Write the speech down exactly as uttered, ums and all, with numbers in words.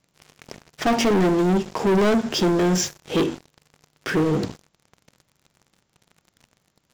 Fortunately, cooler, keener heads prevailed.